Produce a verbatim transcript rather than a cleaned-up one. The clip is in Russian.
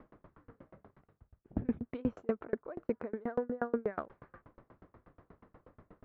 Песня про котика мяу-мяу-мяу.